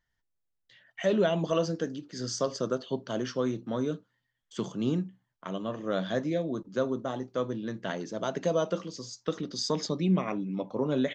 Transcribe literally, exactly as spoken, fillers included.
حلو يا عم، خلاص انت تجيب كيس الصلصة ده تحط عليه شوية مية سخنين على نار هادية، وتزود بقى عليه التوابل اللي انت عايزها. بعد كده بقى تخلص تخلط الصلصة دي مع المكرونة اللي